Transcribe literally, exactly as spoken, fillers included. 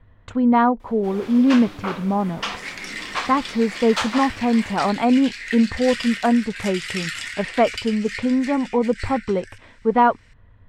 we now call limited monarchs. That is, they could not enter on any important undertaking affecting the kingdom or the public without